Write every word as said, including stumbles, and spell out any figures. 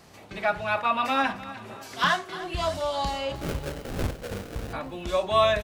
Ini kampung apa, Mama? Kampung Yoboy. Kampung Yoboy.